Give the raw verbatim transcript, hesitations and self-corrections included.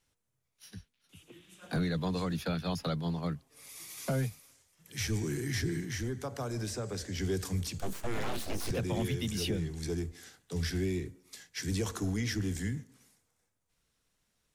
Ah oui, la banderole, il fait référence à la banderole. Ah oui. Je je je vais pas parler de ça parce que je vais être un petit peu. C'est t'as pas envie de démissionner. Vous allez. Donc je vais je vais dire que oui, je l'ai vu.